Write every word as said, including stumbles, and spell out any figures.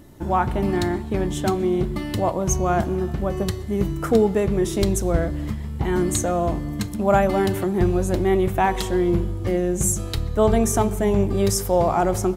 Walk in there, he would show me what was what and what the, the cool big machines were. And so what I learned from him was that manufacturing is building something useful out of something